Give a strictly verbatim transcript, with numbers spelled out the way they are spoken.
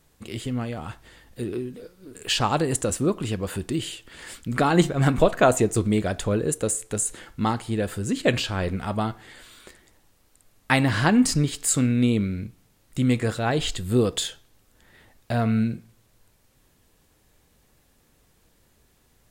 ich immer, ja, äh, schade ist das wirklich, aber für dich. Gar nicht, weil mein Podcast jetzt so mega toll ist, das, das mag jeder für sich entscheiden, aber eine Hand nicht zu nehmen, die mir gereicht wird, ähm,